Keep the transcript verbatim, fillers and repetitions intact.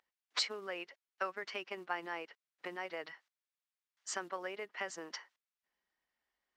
Too late, overtaken by night, benighted. Some belated peasant.